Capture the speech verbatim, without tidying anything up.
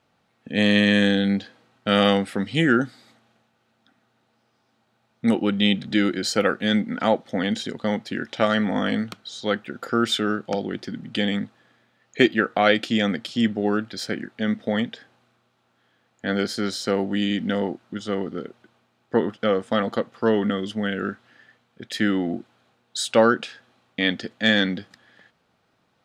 And um, from here, what we'd need to do is set our end and out points. You'll come up to your timeline, select your cursor all the way to the beginning, hit your I key on the keyboard to set your end point. And this is so we know, so the Pro, uh, Final Cut Pro knows where to start and to end